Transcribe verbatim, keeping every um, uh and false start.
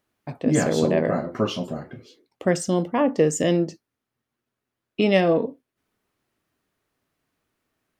practice yeah, or so whatever. Pra- personal practice. Personal practice. And, you know,